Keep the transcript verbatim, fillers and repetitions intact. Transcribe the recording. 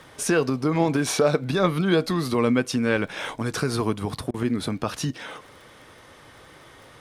C'est de demander ça. Bienvenue à tous dans la matinale. On est très heureux de vous retrouver. Nous sommes partis